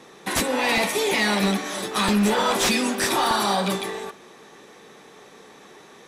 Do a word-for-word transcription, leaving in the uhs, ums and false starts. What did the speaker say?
with him on what you call